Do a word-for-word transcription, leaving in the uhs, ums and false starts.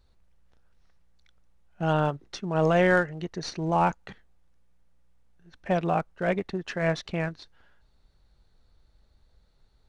um, to my layer and get this lock, this padlock, drag it to the trash cans.